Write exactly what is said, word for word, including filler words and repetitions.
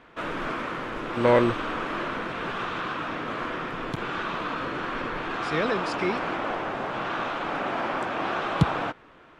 Lol. Zielinski.